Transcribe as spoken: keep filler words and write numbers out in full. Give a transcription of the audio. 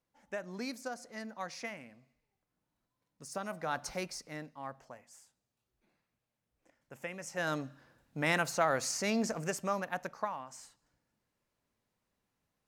that leaves us in our shame, the Son of God takes in our place. The famous hymn, Man of Sorrows, sings of this moment at the cross